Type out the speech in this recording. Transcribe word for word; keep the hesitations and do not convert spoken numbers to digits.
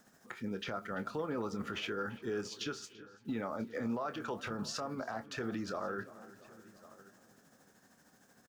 in the chapter on colonialism for sure, is just, you know, in, in logical terms, some activities are